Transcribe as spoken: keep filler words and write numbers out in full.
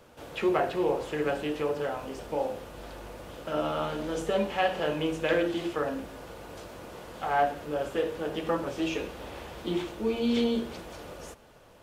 two by two or three by three filter on this board. Uh, the same pattern means very different at the, the different position. If we